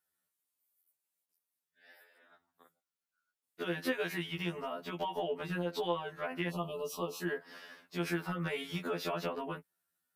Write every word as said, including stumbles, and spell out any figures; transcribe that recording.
对，这个是一定的，就包括我们现在做软件上面的测试，就是它每一个小小的问题。